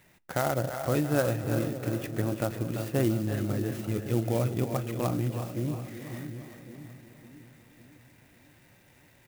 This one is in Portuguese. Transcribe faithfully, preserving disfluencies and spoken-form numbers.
Cara, pois é, eu queria te perguntar sobre isso aí, né? Mas assim, eu, eu gosto, eu particularmente assim,